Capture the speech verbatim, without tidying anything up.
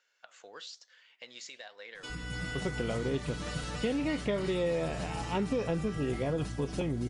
Supuesto que lo habría hecho. ¿Quién que habría, antes, antes de llegar al post feminista,